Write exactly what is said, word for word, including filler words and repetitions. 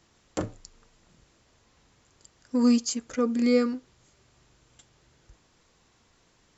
выйти проблем